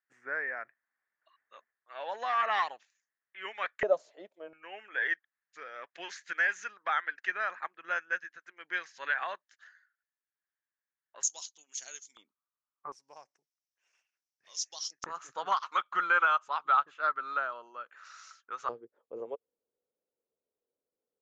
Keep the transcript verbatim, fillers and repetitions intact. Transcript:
ازاي يعني؟ آه والله انا اعرف. يومك كده صحيت من النوم لقيت بوست نازل بعمل كده الحمد لله التي تتم به الصالحات، اصبحت مش عارف مين. اصبحت اصبحت اصطبحنا كلنا يا صاحبي عشاء بالله والله يا صاحبي. ولا